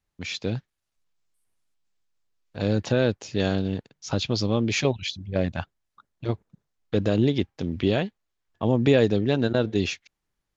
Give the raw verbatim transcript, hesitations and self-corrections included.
işte. Evet, evet, yani saçma sapan bir şey olmuştu bir ayda. Yok, bedelli gittim bir ay ama bir ayda bile neler değişmiş.